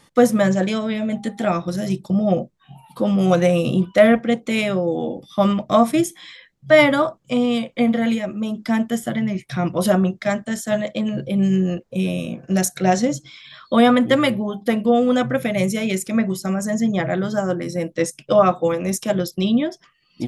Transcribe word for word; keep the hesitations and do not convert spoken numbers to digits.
pues me han salido obviamente trabajos así como, como de intérprete o home office, pero eh, en realidad me encanta estar en el campo, o sea, me encanta estar en, en, eh, las clases. Obviamente me gu- tengo una preferencia y es que me gusta más enseñar a los adolescentes o a jóvenes que a los niños,